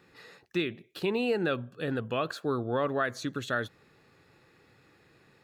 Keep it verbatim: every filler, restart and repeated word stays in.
Dude, Kenny and the and the Bucks were worldwide superstars.